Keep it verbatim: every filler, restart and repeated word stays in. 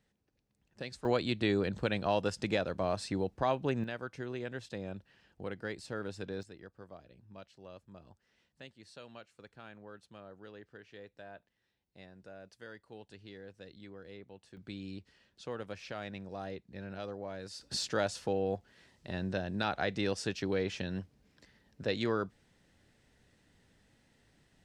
Thanks for what you do in putting all this together, boss. You will probably never truly understand what a great service it is that you're providing. Much love, Mo. Thank you so much for the kind words, Mo. I really appreciate that. And uh, it's very cool to hear that you were able to be sort of a shining light in an otherwise stressful and uh, not ideal situation, that you were